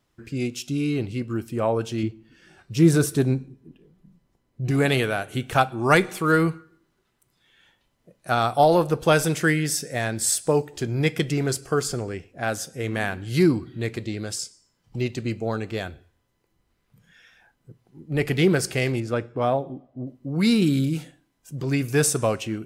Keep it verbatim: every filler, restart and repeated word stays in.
P H D in Hebrew theology. Jesus didn't do any of that. He cut right through uh, all of the pleasantries and spoke to Nicodemus personally as a man. You, Nicodemus, need to be born again. Nicodemus came, he's like, well, we believe this about you.